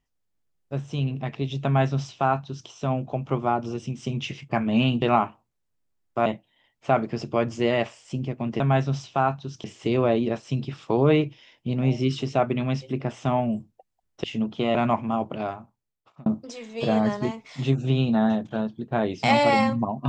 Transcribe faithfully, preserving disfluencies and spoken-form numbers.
Assim, acredita mais nos fatos que são comprovados, assim, cientificamente, sei lá, vai, sabe, que você pode dizer é assim que aconteceu, mais nos fatos que seu, é assim que foi, e não existe, sabe, nenhuma explicação no que era normal para para Divina, né? divina, para explicar isso, não É, paranormal.